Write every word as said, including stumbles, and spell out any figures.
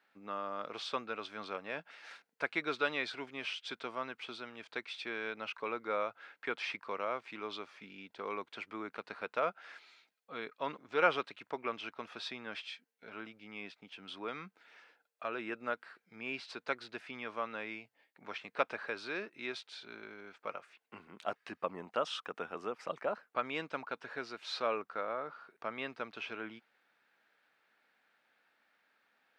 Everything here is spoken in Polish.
na rozsądne rozwiązanie. Takiego zdania jest również cytowany przeze mnie w tekście nasz kolega Piotr Sikora, filozof i teolog, też były katecheta. On wyraża taki pogląd, że konfesyjność religii nie jest niczym złym, ale jednak miejsce tak zdefiniowanej właśnie katechezy jest w parafii. A ty pamiętasz katechezę w Salkach? Pamiętam katechezę w Salkach, pamiętam też religię.